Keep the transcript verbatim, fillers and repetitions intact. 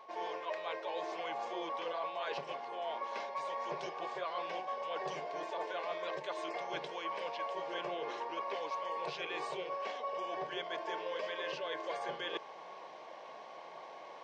Normal car au fond il faut de la maille, je comprends. Disons qu'il faut tout pour faire un monde. Moi le tout il pousse à faire un meurtre car ce tout est trop immonde. J'ai trouvé long le temps où je me rongeais les ongles pour oublier mes démons, aimer les gens et faire s'aimer les